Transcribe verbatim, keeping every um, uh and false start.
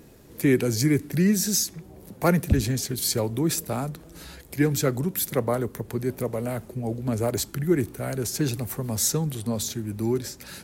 ter as diretrizes para a inteligência artificial do Estado. Criamos já grupos de trabalho para poder trabalhar com algumas áreas prioritárias, seja na formação dos nossos servidores,